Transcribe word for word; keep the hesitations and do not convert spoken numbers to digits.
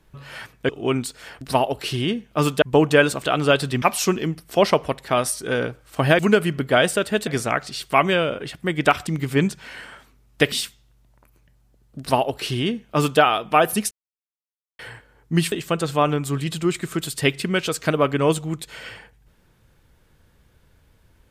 Und war okay. Also der Bo Dallas auf der anderen Seite, dem hab's schon im Vorschau-Podcast äh, vorher Wunder wie begeistert hätte gesagt. Ich war mir, ich habe mir gedacht, ihm gewinnt. Der ich war okay. Also da war jetzt nichts. Mich, ich fand, das war ein solide durchgeführtes Take-Team-Match. Das kann aber genauso gut